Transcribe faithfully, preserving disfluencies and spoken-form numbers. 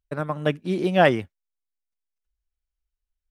Ka namang nag-iingay.